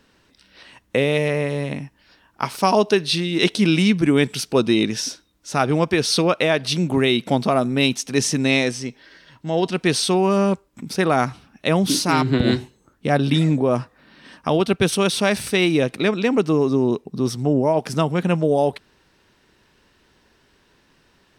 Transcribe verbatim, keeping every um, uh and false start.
é a falta de equilíbrio entre os poderes, sabe? Uma pessoa é a Jean Grey, controla mentes, telecinese. Uma outra pessoa, sei lá, é um sapo, uhum. e a língua. A outra pessoa só é feia. Lembra do, do, dos Mohawks? Não, como é que não é Mohawk?